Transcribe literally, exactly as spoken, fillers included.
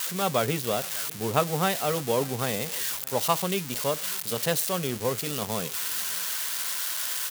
সীমা বাঢ়ি যোৱাত বুঢ়াগোহাঁই আৰু বৰগোহাঁয়ে প্ৰশাসনিক দিশত যথেষ্ট নিৰ্ভৰশীল নহয়।